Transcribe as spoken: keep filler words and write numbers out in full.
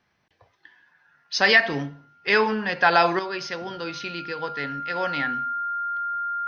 Saiatu, ehun eta laurogei segundo isilik egoten, egonean.